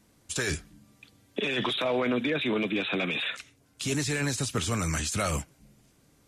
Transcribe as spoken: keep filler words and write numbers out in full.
Usted. Eh, Gustavo, buenos días y buenos días a la mesa. ¿Quiénes eran estas personas, magistrado?